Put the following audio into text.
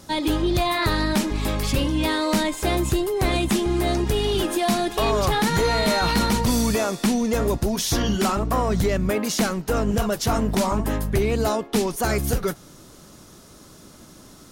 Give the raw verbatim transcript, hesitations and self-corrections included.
力量，谁让我相信爱情能地久天长。uh, yeah. 姑娘姑娘我不是狼，哦、uh, 也没你想的那么猖狂，别老躲在这个